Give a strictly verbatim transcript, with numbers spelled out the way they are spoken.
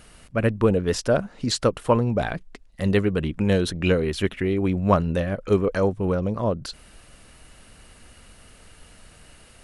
But at Buena Vista, he stopped falling back, and everybody knows a glorious victory we won there over overwhelming odds.